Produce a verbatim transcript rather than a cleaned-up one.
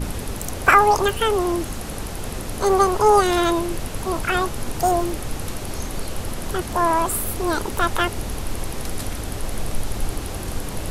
pauwi na kami. And then iyan, yung R T. Tapos, yan, itatap